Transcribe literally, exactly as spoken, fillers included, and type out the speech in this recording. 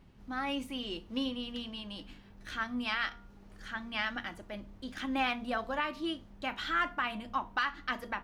ไม่สินี่นี่นี่นี่นี่ครั้งเนี้ยครั้งเนี้ยมันอาจจะเป็นอีกคะแนนเดียวก็ได้ที่แกพลาดไปนึกออกปะอาจจะแบบ